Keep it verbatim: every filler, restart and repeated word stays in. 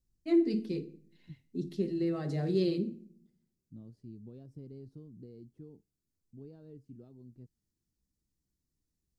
y que, y que le vaya bien. No, sí, voy a hacer eso. De hecho, voy a ver si lo hago en qué